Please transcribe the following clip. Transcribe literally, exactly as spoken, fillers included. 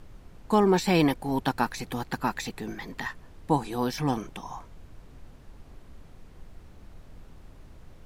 kolmas heinäkuuta kaksituhattakaksikymmentä. Pohjois-Lontoo.